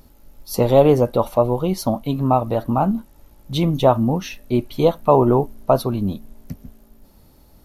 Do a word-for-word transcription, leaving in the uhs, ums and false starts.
Ses réalisateurs favoris sont Ingmar Bergman, Jim Jarmusch et Pier Paolo Pasolini.